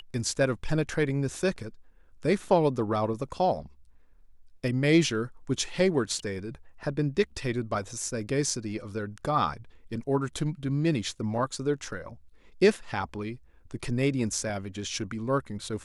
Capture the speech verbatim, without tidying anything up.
Instead of penetrating the thicket, they followed the route of the calm, a measure which Hayward stated had been dictated by the sagacity of their guide in order to diminish the marks of their trail, if, happily, the Canadian savages should be lurking so